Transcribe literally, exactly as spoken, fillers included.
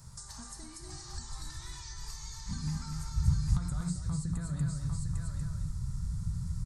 Hi guys, how's it going? How's it going?